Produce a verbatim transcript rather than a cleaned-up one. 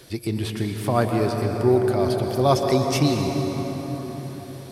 Industry, five years in broadcasting. For the last eighteen,